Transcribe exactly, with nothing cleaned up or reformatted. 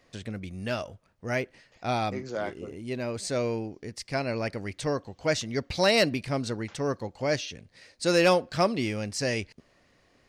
is going to be no, right? Um, exactly. You know, so it's kind of like a rhetorical question. Your plan becomes a rhetorical question. So they don't come to you and say,